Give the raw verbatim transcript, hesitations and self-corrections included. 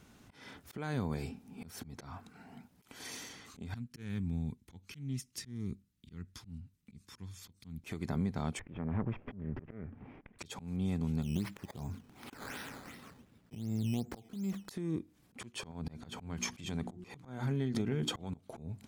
Fly Away 였습니다. 이 한때 뭐 버킷리스트 열풍이 불었었던 기억이 납니다. 죽기 전에 하고 싶은 일들을 이렇게 정리해 놓는 리스트죠. 음, 뭐 버킷리스트 좋죠. 내가 정말 죽기 전에 꼭 해봐야 할 일들을 적어놓고